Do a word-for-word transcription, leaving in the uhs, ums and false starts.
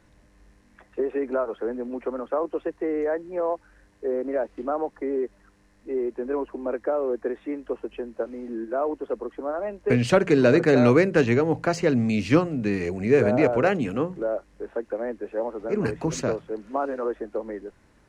Sí, sí, claro, se venden mucho menos autos. Este año, eh, mira, estimamos que eh, tendremos un mercado de trescientos ochenta mil autos aproximadamente. Pensar que en la década del noventa llegamos casi al millón de unidades claro, vendidas por año, ¿no? Claro, exactamente, llegamos a tener Era una cosa... más de novecientos mil.